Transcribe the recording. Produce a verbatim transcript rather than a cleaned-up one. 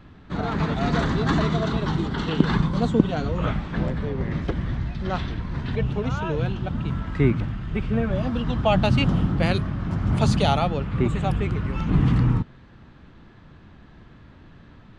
सूख जाएगा वो ला ये थोड़ी स्लो है लक्की ठीक है दिखने में है बिल्कुल पाटा सी पहल फंस के आ रहा बोल उस हिसाब से खेलियो।